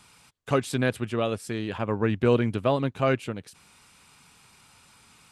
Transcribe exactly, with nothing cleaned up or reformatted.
Coach Sinets, would you rather see have a rebuilding development coach or an ex